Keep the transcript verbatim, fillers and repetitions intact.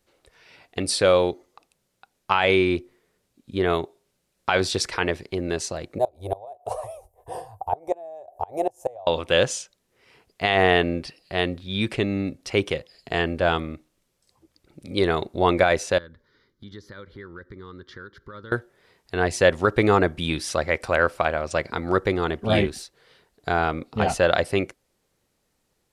And so I, you know, I was just kind of in this like, no, you know what? I'm going to, I'm going to say all of this and, and you can take it. And, um, you know, one guy said, you just out here ripping on the church, brother? And I said, ripping on abuse. Like I clarified, I was like, I'm ripping on abuse. Right. Um, yeah. I said, I think